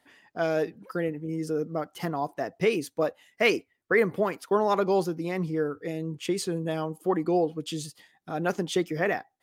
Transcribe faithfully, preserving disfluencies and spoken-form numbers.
Uh, granted, I mean, he's about ten off that pace, but hey, Brayden Point scoring a lot of goals at the end here and chasing down forty goals, which is uh, nothing to shake your head at.